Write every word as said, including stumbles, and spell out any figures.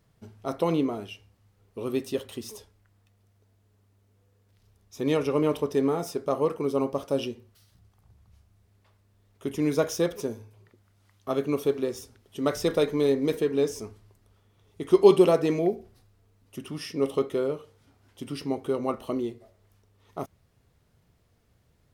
À ton image, revêtir Christ. Seigneur, je remets entre tes mains ces paroles que nous allons partager. Que tu nous acceptes avec nos faiblesses. Tu m'acceptes avec mes, mes faiblesses. Et qu'au-delà des mots, tu touches notre cœur. Tu touches mon cœur, moi le premier.